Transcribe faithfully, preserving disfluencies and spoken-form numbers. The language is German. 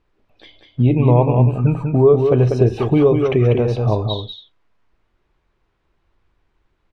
Jeden Morgen um fünf Uhr verlässt der Frühaufsteher das Haus.